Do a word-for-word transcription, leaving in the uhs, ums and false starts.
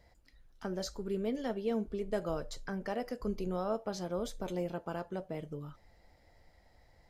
El descobriment l'havia omplit de goig, encara que continuava pesarós per la irreparable pèrdua.